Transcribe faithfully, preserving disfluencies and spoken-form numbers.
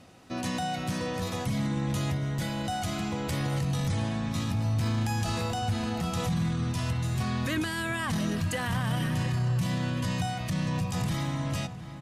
Be my ride or die.